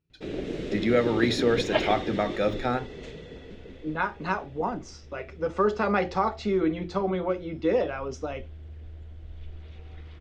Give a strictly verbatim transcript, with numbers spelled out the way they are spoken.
Did you have a resource that talked about GovCon? Not not once. Like, the first time I talked to you and you told me what you did, I was like,